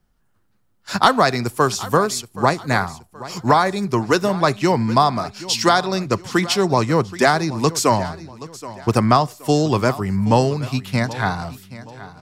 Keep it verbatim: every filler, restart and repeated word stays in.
I'm writing the first verse right now, riding the rhythm like your mama, straddling the preacher while your daddy looks on, with a mouth full of every moan he can't have.